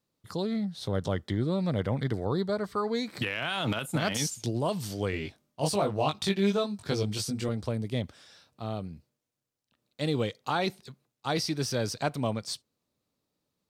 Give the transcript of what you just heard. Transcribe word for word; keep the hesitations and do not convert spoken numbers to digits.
weekly, so I'd like do them and I don't need to worry about it for a week. Yeah, that's nice. That's lovely. Also, I want to do them because I'm just enjoying playing the game. Um, anyway, I I see this as, at the moment,